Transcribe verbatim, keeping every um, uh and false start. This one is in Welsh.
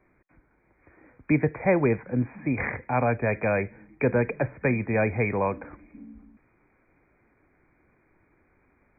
Bydd y tywydd yn sych ar adegau gydag ysbeidiau heulog.